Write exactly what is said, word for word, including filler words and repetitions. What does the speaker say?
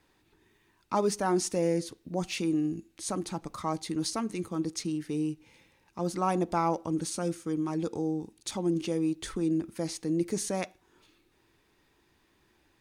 I was downstairs watching some type of cartoon or something on the T V. I was lying about on the sofa in my little Tom and Jerry twin vest and knicker set.